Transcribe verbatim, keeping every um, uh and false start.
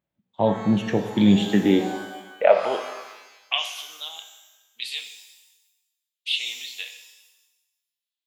Halkımız çok bilinçli değil. Ya bu aslında bizim şeyimiz de